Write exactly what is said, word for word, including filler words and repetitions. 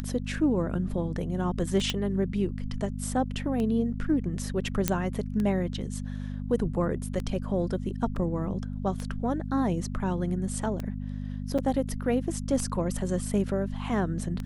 reflects a truer unfolding in opposition and rebuke to that subterranean prudence which presides at marriages, with words that take hold of the upper world, whilst one eye is prowling in the cellar, so that its gravest discourse has a savour of hams and